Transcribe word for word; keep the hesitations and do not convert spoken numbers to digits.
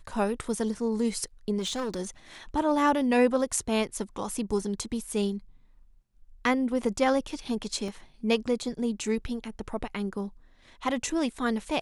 coat was a little loose in the shoulders, but allowed a noble expanse of glossy bosom to be seen, and with a delicate handkerchief negligently drooping at the proper angle, had a truly fine effect.